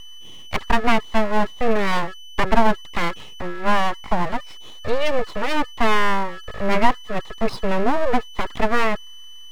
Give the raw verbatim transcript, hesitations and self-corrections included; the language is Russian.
отправляет своего сына подростка в колледж и начинает навязывать эту свою молодость, открывает